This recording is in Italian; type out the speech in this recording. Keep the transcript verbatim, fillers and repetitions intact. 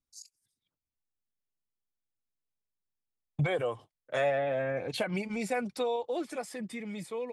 Vero? Eh, cioè, mi, mi sento, oltre a sentirmi solo,